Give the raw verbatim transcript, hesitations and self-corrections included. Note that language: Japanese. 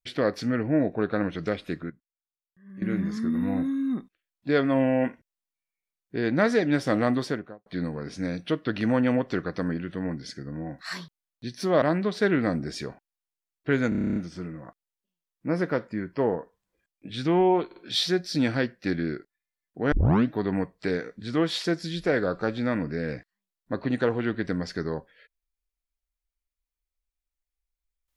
人を集める本をこれからもちょっと出していく、いるんですけども。で、あの、えー、なぜ皆さんランドセルかっていうのがですね、ちょっと疑問に思ってる方もいると思うんですけども、はい、実はランドセルなんですよ。プレゼントするのは。なぜかっていうと、児童施設に入っている親の子供って、児童施設自体が赤字なので、まあ国から補助を受けてますけど、